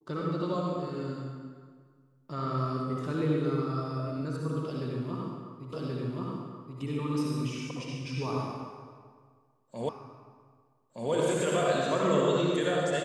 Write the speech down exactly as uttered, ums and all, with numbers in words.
الكلام ده طبعا آه، آه، بيخلي ال- آه، الناس برضو تقللهم ها تقللهم ها الجيل اللي هو الناس اللي مش مش مش واعي. هو هو الفكره بقى الحوار لو فضل كده هتلاقي